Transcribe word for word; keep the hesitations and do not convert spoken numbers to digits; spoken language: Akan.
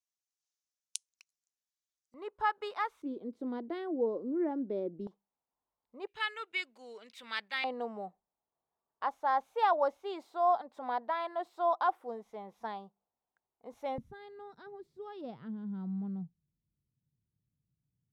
Nnipa bi asi ntomadan wɔ nwiram baabi. Nnipa no bi gu ntomadan no mu. Asase a wɔsii so ntomadan no so afu nsensan. Nsensan no ahosuo yɛ ahahan mono.